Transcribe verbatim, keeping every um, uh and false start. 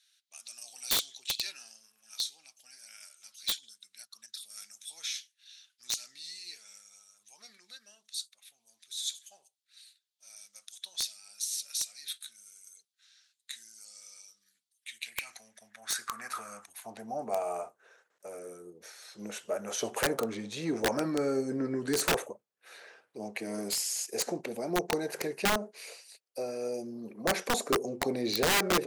bah, dans nos relations quotidiennes, on, on a souvent l'impression de, de bien connaître euh, nos proches, nos amis, euh, voire même nous-mêmes, hein, parce que parfois on peut se surprendre. Euh, bah, pourtant, ça, ça, ça arrive que, que, euh, que quelqu'un qu'on, qu'on pensait connaître euh, profondément bah, euh, nous, bah, nous surprenne, comme j'ai dit, voire même euh, nous, nous déçoive, quoi. Donc, euh, est-ce qu'on peut vraiment connaître quelqu'un ? euh, Moi, je pense qu'on ne connaît jamais